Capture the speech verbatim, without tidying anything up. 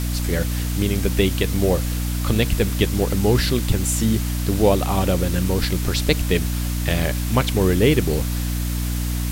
sphere, meaning that they get more connected, get more emotional, can see the world out of an emotional perspective, uh, much more relatable.